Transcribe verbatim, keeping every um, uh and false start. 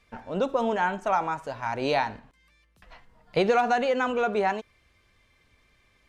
untuk penggunaan selama seharian. Itulah tadi enam kelebihan